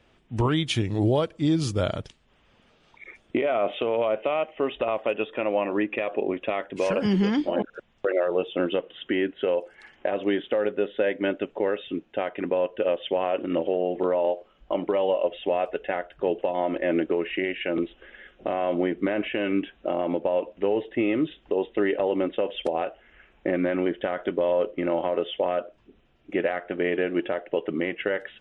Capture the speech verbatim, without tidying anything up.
breaching. What is that? Yeah, so I thought, first off, I just kind of want to recap what we've talked about sure. at mm-hmm. this point, bring our listeners up to speed. So as we started this segment, of course, and talking about uh, SWAT and the whole overall umbrella of SWAT, the tactical bomb and negotiations, um, we've mentioned um, about those teams, those three elements of SWAT, and then we've talked about, you know, how does SWAT get activated. We talked about the matrix.